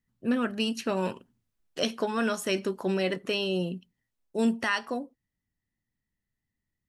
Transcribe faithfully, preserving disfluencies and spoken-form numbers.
Mejor dicho, es como, no sé, tú comerte un taco